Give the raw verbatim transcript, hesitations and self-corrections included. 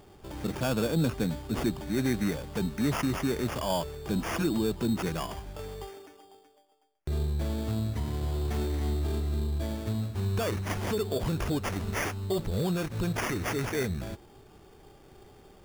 Verdere inligting besoek w w w punt b c c s a punt co punt z a. Tyd vir Oggendgodsdiens op honderd punt ses F M.